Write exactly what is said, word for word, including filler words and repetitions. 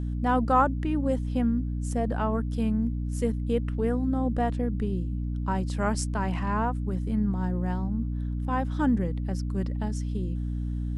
Now God be with him, said our King, sith it will no better be. I trust I have within my realm five hundred as good as he.